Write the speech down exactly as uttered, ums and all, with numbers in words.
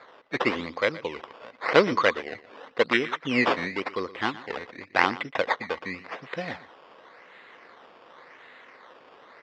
This is incredible. So incredible that the explanation which will account for it is bound to touch the bottom of the affair.